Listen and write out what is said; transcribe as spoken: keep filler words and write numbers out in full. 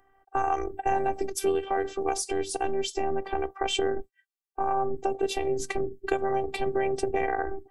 Um, and I think it's really hard for Westerners to understand the kind of pressure um, that the Chinese can, government can bring to bear